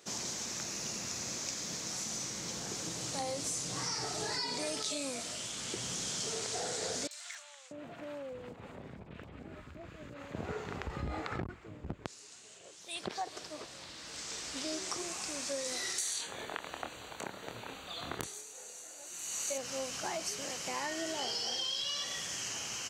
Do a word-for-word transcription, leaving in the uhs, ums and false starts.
देखें देखो तो देखो तो देखो गाइस में क्या मिला